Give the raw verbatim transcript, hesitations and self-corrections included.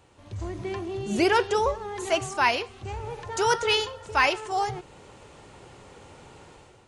zero two six five two three five four